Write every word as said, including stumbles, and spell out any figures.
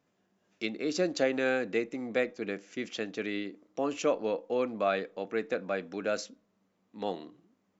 In ancient China, dating back to the fifth century, pawnshops were owned by operated by Buddhist monk